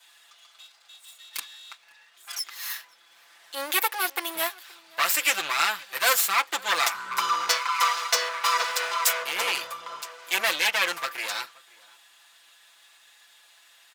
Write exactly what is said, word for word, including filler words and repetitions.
இங்க எதுக்கு நிறுத்துனீங்க? பசிக்குதுமா, ஏதாவது சாப்பிட்டு போலாம். ஏய், என்ன லேட் ஆயிடும்னு பாக்குறியா?